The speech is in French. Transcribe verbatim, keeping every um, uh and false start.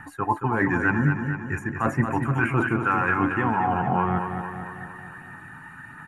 se retrouve avec des amis, et c'est pratique pour toutes les choses que tu as évoquées en, en, en